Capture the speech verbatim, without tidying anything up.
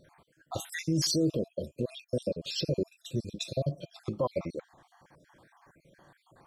A thin circle of black matter showed through the top of the body.